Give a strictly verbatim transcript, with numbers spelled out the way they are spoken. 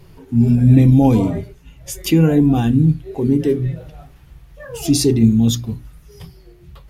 Memoir: Still Rayman committed suicide in Moscow.